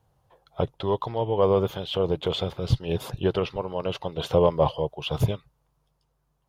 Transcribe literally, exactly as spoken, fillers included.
Actuó como abogado defensor de Joseph Smith y otros mormones cuando estaban bajo acusación.